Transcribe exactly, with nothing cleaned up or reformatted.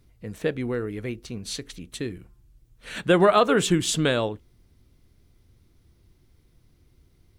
in February of eighteen sixty-two. There were others who smelled